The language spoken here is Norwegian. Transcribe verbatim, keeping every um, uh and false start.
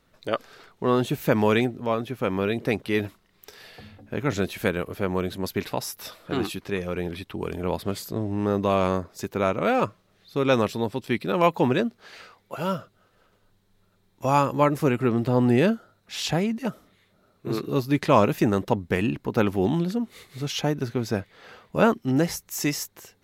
Ja. Hvordan en tjuefem-åring, hva en tjuefem-åring tenker, eller kanskje en tjuefem-åring som har spilt fast, eller tjuetre-åring eller tjueto-åring eller hva som helst, som da sitter der, å ja, så Lennartson har fått fyken, hva kommer inn? Å ja, hva, hva er den forrige klubben til han nye? Skeid, ja. Mm. Altså, altså, de klarer å finne en tabell på telefonen, liksom. Så Skeid, det skal vi se. Å ja, nest sist